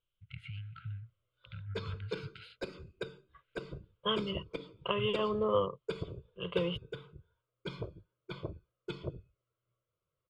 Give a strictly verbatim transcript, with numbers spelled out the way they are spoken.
Ah, mira, había uno, el que viste.